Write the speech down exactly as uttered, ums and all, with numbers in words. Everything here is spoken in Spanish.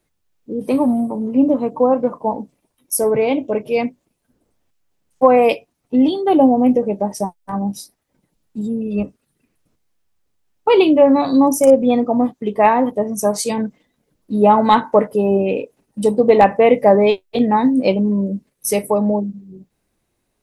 y tengo un- lindos recuerdos con, sobre él porque fue lindo los momentos que pasamos. Y fue lindo, no, no sé bien cómo explicar esta sensación y aún más porque yo tuve la perca de él, ¿no? Él mm, se fue muy,